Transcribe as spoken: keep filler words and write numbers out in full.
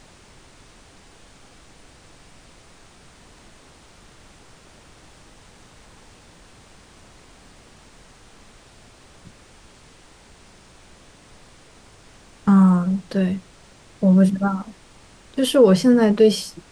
嗯，对，我不知道，就是我现在对西